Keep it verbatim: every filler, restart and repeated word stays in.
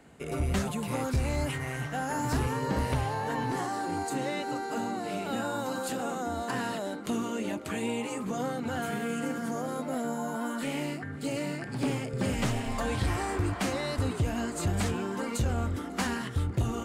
이렇게 만남이 되고 오히려 좋아 보여 pretty woman yeah yeah yeah yeah 어야미게도 여전히 넌 좋아